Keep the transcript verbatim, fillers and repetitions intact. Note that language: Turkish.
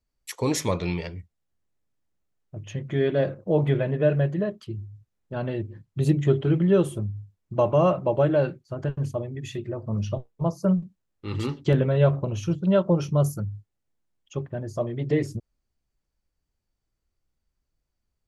Hiç konuşmadın mı yani? Çünkü öyle o güveni vermediler ki. Yani bizim kültürü biliyorsun. Baba babayla zaten samimi bir şekilde konuşamazsın. Hı hı. İki kelime ya konuşursun ya konuşmazsın. Çok yani samimi değilsin.